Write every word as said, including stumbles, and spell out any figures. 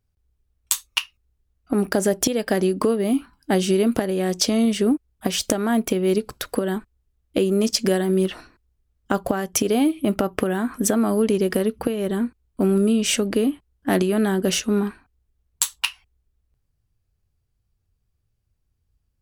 Omukazi atiire karigobe ajwaire empare ya kyenju ashutami aha ntebe erikutukura eine ekigaramiro akwatire empapura z'amahurire garikwera omu maisho ge ariyo nagashoma.